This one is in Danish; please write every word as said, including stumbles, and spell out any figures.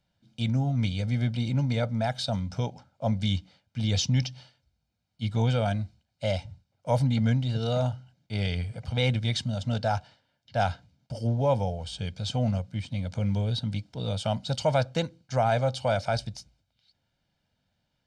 endnu mere. Vi vil blive endnu mere opmærksomme på, om vi bliver snydt i gåseøjne af offentlige myndigheder, øh, af private virksomheder og sådan noget, der, der bruger vores personoplysninger på en måde, som vi ikke bryder os om. Så jeg tror faktisk, den driver, tror jeg faktisk, vil